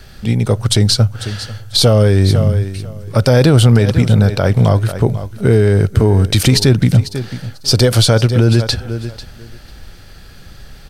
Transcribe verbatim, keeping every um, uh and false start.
egentlig godt kunne tænke sig. Så, øh, så, øh, og der er det jo sådan med elbilerne, at der er ikke nogen afgift på, øh, på de fleste elbiler. Så derfor så er det blevet lidt